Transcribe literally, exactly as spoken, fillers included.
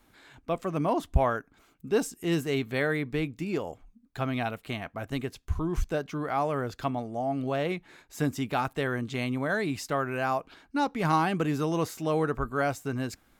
But for the most part, this is a very big deal coming out of camp. I think it's proof that Drew Allar has come a long way since he got there in January. He started out not behind, but he's a little slower to progress than his